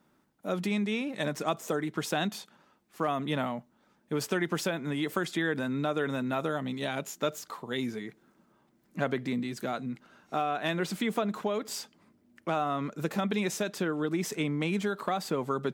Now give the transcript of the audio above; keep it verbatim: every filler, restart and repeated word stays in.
of D and D, and it's up thirty percent from, you know, it was thirty percent in the first year, and then another, and then another. I mean, yeah, it's that's crazy how big D and D's gotten. Uh, and there's a few fun quotes. Um, the company is set to release a major crossover